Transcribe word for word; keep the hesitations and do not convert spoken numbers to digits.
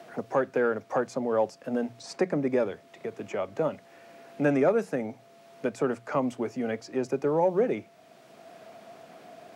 and a part there and a part somewhere else, and then stick them together to get the job done. And then the other thing that sort of comes with Unix is that there are already